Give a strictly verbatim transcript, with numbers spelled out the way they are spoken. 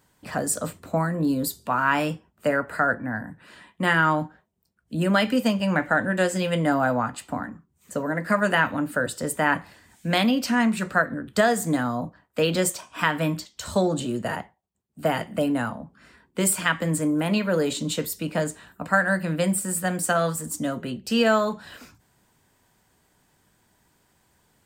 because of porn use by their partner. Now, you might be thinking, my partner doesn't even know I watch porn. So we're going to cover that one first, is that many times your partner does know, they just haven't told you that, that they know. This happens in many relationships because a partner convinces themselves it's no big deal.